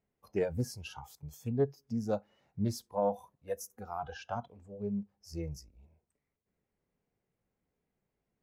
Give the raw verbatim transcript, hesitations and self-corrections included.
der Wissenschaften. Findet dieser Missbrauch jetzt gerade statt und worin sehen Sie ihn?